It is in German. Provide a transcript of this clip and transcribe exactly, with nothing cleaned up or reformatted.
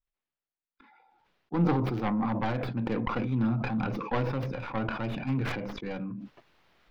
Unsere Zusammenarbeit mit der Ukraine kann als äußerst erfolgreich eingeschätzt werden.